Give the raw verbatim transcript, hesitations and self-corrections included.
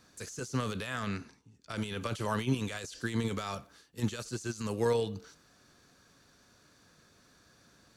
It's like System of a Down. I mean, a bunch of Armenian guys screaming about injustices in the world.